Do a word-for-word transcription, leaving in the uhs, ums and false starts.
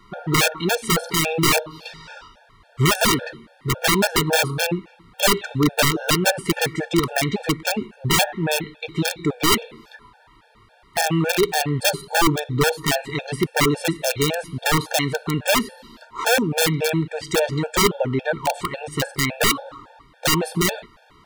that instance in the result, the famous it was when it with the London Secret Treaty of nineteen fifteen that made Italy to be angry and just go with those kinds of aggressive policies against those kinds of countries who made them to stay neutral but didn't offer any such kind of promisement